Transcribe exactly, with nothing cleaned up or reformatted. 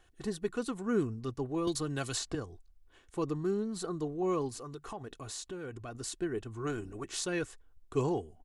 It is because of Rune that the worlds are never still. For the moons and the worlds and the comet are stirred by the spirit of Rune, which saith, Go.